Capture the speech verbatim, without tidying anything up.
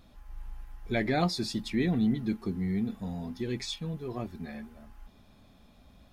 La gare se situait en limite de commune en direction de Ravenel.